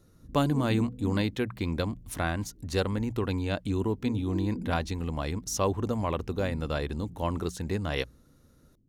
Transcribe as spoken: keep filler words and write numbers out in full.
ജപ്പാനുമായും United Kingdom, France, Germany തുടങ്ങിയ European union രാജ്യങ്ങളുമായും സൗഹൃദം വളർത്തുക എന്നതായിരുന്നു കോൺഗ്രസിന്റെ നയം.